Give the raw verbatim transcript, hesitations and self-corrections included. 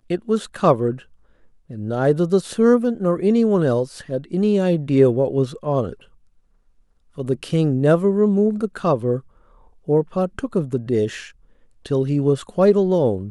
It was covered, and neither the servant nor anyone else had any idea what was on it. For the king never removed the cover or partook of the dish till he was quite alone